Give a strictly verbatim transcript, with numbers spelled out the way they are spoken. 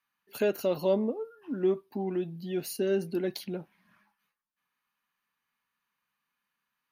Prêtre à Rome le pour le diocèse de L'Aquila.